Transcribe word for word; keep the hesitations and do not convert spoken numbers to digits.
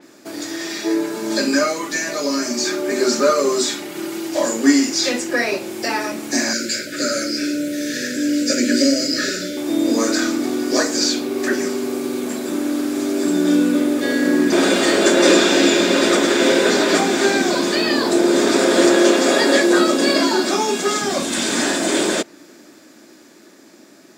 And no dandelions, because those are weeds. It's great, Dad. And um, I think your mom would like this for you.